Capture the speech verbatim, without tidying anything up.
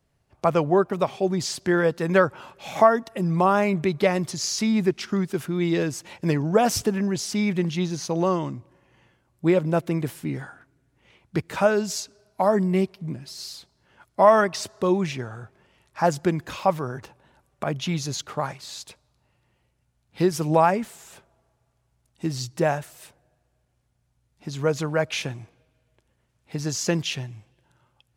by the work of the Holy Spirit, and their heart and mind began to see the truth of who he is, and they rested and received in Jesus alone, we have nothing to fear. Because our nakedness, our exposure has been covered by Jesus Christ. His life, his death, his resurrection, his ascension,